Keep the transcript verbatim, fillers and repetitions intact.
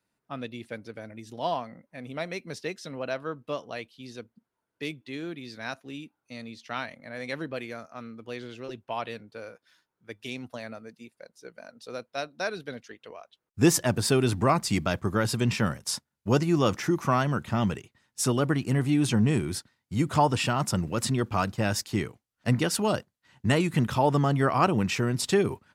on the defensive end, and he's long, and he might make mistakes and whatever, but like he's a big dude, he's an athlete, and he's trying. And I think everybody on, on the Blazers really bought into the game plan on the defensive end. So that that that has been a treat to watch. This episode is brought to you by Progressive Insurance. Whether you love true crime or comedy, celebrity interviews or news, you call the shots on what's in your podcast queue. And guess what? Now you can call them on your auto insurance too